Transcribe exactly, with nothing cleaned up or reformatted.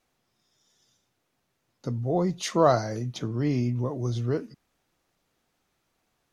The boy tried to read what was written.